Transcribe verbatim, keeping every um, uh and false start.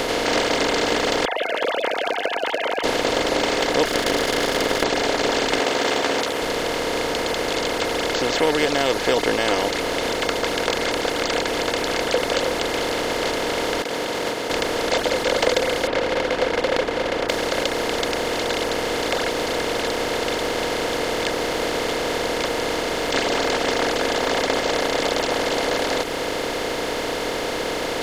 So that's what we're getting out of the filter now.